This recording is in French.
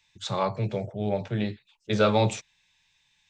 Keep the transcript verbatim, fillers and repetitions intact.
Ça raconte en gros un peu les, les aventures